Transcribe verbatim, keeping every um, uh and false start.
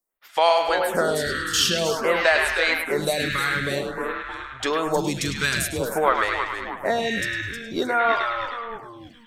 fall, winter, show in that space, in that environment, doing what we do best, performing. And, you know,